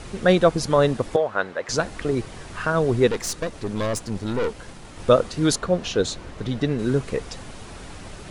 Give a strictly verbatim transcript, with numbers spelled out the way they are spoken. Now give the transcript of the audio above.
He'd made up his mind beforehand exactly how he had expected Marsden to look, but he was conscious that he didn't look it.